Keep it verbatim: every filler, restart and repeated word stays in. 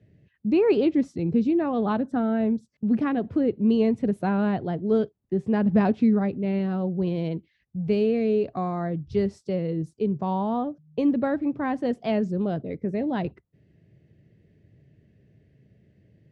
Very interesting, because, you know, a lot of times we kind of put men to the side, like, look, it's not about you right now, when they are just as involved in the birthing process as the mother, because they're like,